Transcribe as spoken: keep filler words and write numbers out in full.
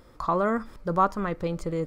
color. The bottom I painted it